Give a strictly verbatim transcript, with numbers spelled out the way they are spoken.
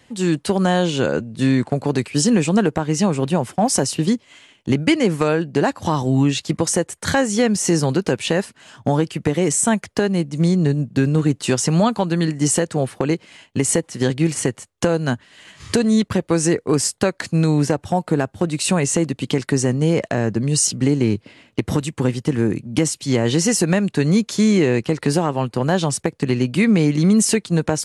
Du tournage du concours de cuisine, le journal Le Parisien aujourd'hui en France a suivi les bénévoles de la Croix-Rouge qui, pour cette treizième saison de Top Chef, ont récupéré cinq tonnes et demie de nourriture. C'est moins qu'en deux mille dix-sept où on frôlait les sept virgule sept tonnes. Tony, préposé au stock, nous apprend que la production essaye depuis quelques années de mieux cibler les, les produits pour éviter le gaspillage. Et c'est ce même Tony qui, quelques heures avant le tournage, inspecte les légumes et élimine ceux qui ne passent